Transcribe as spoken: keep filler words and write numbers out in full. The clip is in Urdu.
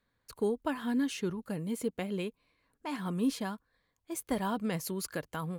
کو پڑھانا شروع کرنے سے پہلے میں ہمیشہ اضطراب محسوس کرتا ہوں۔